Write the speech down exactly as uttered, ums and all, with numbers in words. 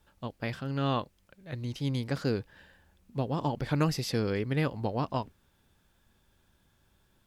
ออกไปข้างนอกอันนี้ที่นี้ก็คือบอกว่าออกไปข้างนอกเฉยๆไม่ได้บอกว่าออก